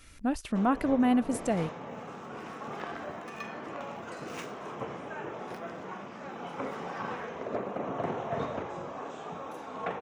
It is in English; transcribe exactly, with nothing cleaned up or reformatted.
Most remarkable man of his day.